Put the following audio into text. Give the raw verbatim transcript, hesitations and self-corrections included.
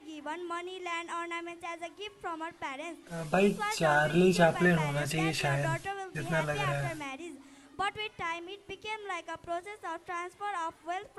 given money, land, ornaments as a gift from her parents. भाई Charlie Chaplin होना चाहिए शायद, जितना लग रहा है. But with time, it became like a process of transfer of wealth